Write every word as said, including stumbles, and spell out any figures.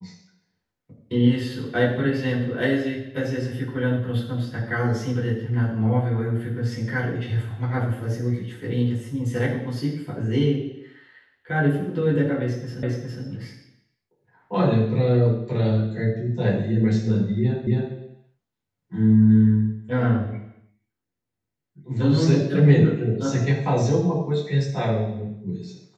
Isso. Aí, por exemplo, aí, às ve- às vezes eu fico olhando para os cantos da casa, assim, para determinado móvel, aí eu fico assim, cara, eu te reformava, eu fazia outro diferente, assim, será que eu consigo fazer? Cara, eu fico doido da cabeça pensando, pensando nisso. Olha, para para carpintaria, marcenaria, hum, Ah, eu não, você eu, primeiro, eu- primeiro, você ah, quer fazer alguma coisa ou quer restaurar alguma coisa?